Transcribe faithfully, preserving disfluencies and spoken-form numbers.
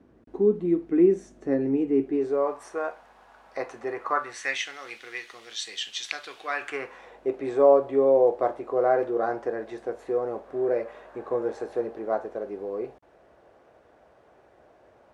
Could you please tell me the episodes at the recording session of Improvised Conversation? C'è stato qualche episodio particolare durante la registrazione oppure in conversazioni private tra di voi?